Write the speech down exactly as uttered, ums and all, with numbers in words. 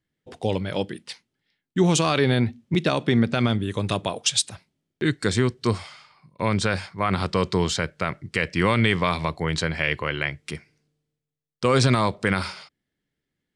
kolme opit. Juho Saarinen, mitä opimme tämän viikon tapauksesta? Ykkösjuttu on se vanha totuus, että ketju on niin vahva kuin sen heikoin lenkki. Toisena oppina